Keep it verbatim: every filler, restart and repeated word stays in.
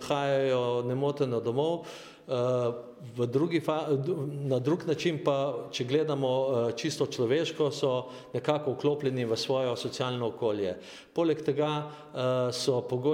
Hajajo nemoteno domov, v drugi, na drug način pa, če gledamo čisto človeško, so nekako vklopljeni v svojo socialno okolje. Poleg tega so pogoji